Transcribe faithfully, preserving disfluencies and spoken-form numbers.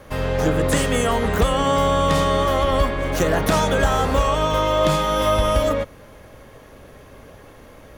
Je veux t'aimer encore, qu'elle attend de la mort.